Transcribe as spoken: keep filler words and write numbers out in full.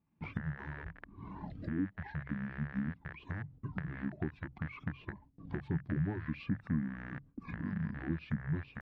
Oh, c'est une idée comme ça, mais je crois que c'est plus que ça. Enfin, pour moi, je sais que euh, ouais, c'est une masse